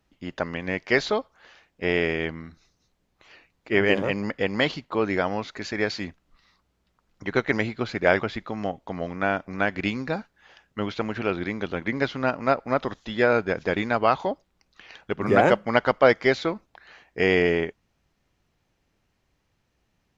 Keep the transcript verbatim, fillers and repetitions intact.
y también el queso. em, que en, Ya. en- en México, digamos, ¿qué sería así? Yo creo que en México sería algo así como, como una, una gringa. Me gustan mucho las gringas. La gringa es una, una, una tortilla de, de harina abajo, le ponen una ¿Ya? capa, una capa de queso, eh,